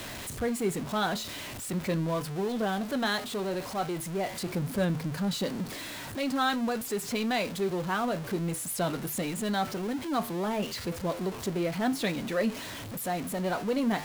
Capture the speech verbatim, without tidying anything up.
Pre-season clash. Simpkin was ruled out of the match, although the club is yet to confirm concussion. Meantime, Webster's teammate Dougal Howard could miss the start of the season after limping off late with what looked to be a hamstring injury. The Saints ended up winning that